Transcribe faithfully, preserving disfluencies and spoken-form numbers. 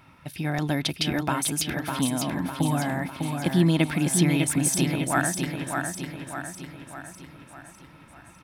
if you're allergic to your boss's perfume, or if you made a pretty serious mistake at work.